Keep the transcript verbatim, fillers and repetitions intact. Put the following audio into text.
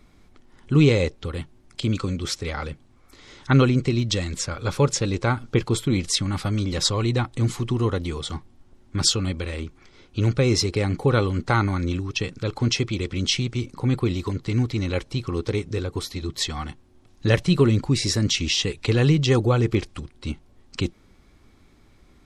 Lui è Ettore, chimico industriale. Hanno l'intelligenza, la forza e l'età per costruirsi una famiglia solida e un futuro radioso. Ma sono ebrei, in un paese che è ancora lontano anni luce dal concepire principi come quelli contenuti nell'articolo tre della Costituzione. L'articolo in cui si sancisce che la legge è uguale per tutti, che